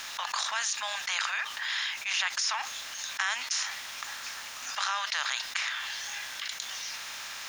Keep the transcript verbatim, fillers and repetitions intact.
au croisement des rues Jackson and Broderick.